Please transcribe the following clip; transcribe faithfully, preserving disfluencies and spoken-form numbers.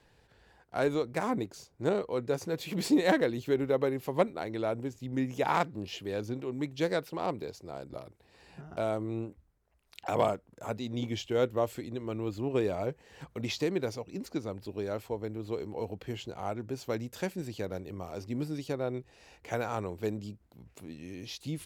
Also gar nichts, ne? Und das ist natürlich ein bisschen ärgerlich, wenn du da bei den Verwandten eingeladen bist, die milliardenschwer sind und Mick Jagger zum Abendessen einladen. Ah. Ähm, aber hat ihn nie gestört, war für ihn immer nur surreal. Und ich stelle mir das auch insgesamt surreal vor, wenn du so im europäischen Adel bist, weil die treffen sich ja dann immer. Also die müssen sich ja dann, keine Ahnung, wenn die Stief